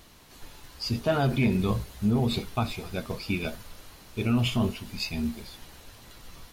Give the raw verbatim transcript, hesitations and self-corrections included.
Se están abriendo nuevos espacios de acogida, pero no son suficientes.